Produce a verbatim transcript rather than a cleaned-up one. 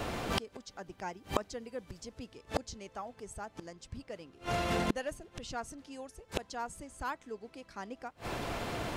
के उच्च अधिकारी और चंडीगढ़ बीजेपी के कुछ नेताओं के साथ लंच भी करेंगे। दरअसल प्रशासन की ओर से पचास से साठ लोगों के खाने का